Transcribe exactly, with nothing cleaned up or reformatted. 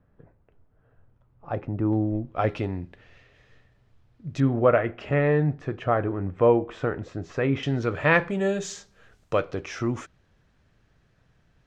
I can do, I can do what I can to try to invoke certain sensations of happiness, but the truth